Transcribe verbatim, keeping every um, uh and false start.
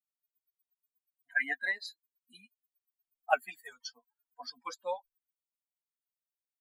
rey e tres y alfil ce ocho. Por supuesto,